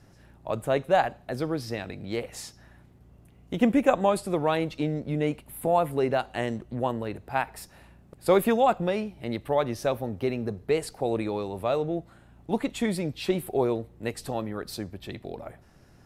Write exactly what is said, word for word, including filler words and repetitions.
I'd take that as a resounding yes. You can pick up most of the range in unique five litre and one litre packs. So if you're like me and you pride yourself on getting the best quality oil available, look at choosing Chief Oil next time you're at Supercheap Auto.